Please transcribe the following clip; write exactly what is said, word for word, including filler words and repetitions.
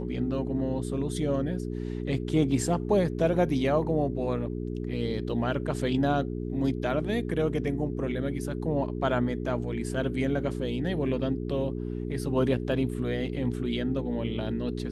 viendo como soluciones es que quizás puede estar gatillado como por eh, tomar cafeína muy tarde. Creo que tengo un problema quizás como para metabolizar bien la cafeína y por lo tanto eso podría estar influ- influyendo como en la noche